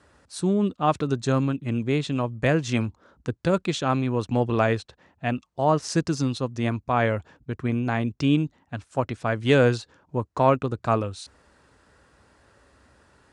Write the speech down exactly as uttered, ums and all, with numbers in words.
Soon after the German invasion of Belgium, the Turkish army was mobilized, and all citizens of the empire between nineteen and forty-five years were called to the colors.